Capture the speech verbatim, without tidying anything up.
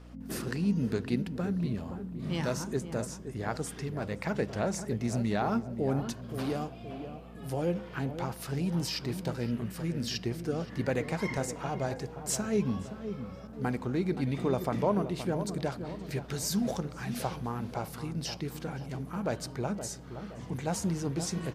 Frieden beginnt bei mir. Ja. Das ist das Jahresthema der Caritas in diesem Jahr und wir wollen ein paar Friedensstifterinnen und Friedensstifter, die bei der Caritas arbeiten, zeigen. Meine Kollegin, die Nicola van Born und ich, wir haben uns gedacht, wir besuchen einfach mal ein paar Friedensstifter an ihrem Arbeitsplatz und lassen die so ein bisschen